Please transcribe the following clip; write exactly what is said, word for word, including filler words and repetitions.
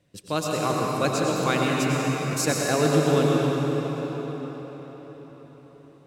Plus, they offer flexible financing, accept eligible and